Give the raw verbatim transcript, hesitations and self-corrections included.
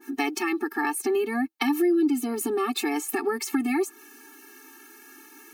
Bedtime procrastinator? Everyone deserves a mattress that works for their